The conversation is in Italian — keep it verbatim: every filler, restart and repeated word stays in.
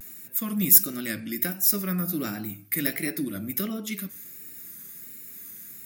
Forniscono le abilità sovrannaturali che la creatura mitologica